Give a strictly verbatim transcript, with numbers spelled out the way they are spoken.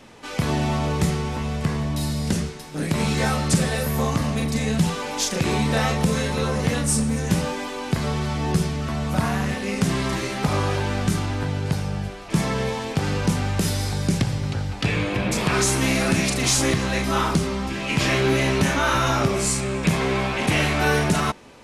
Wenn ich am Telefon mit dir steht dein Gürtel her zu mir, weil ich dich mag. Du hast mich richtig schwindelig gemacht, ich kenn mich nimmer aus.